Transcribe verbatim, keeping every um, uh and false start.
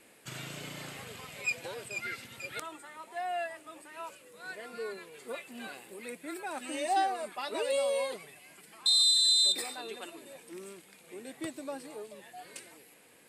Long sayop din, long sayop. Gando. Ulitin ba? Iya, paano ito? Pagwala ulitin. Ulipin to ba si?